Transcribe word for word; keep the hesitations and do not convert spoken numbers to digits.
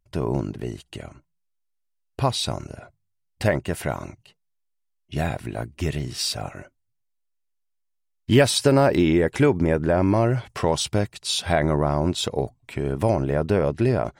att undvika. Passande, tänker Frank. Jävla grisar. Gästerna är klubbmedlemmar, prospects, hangarounds och vanliga dödliga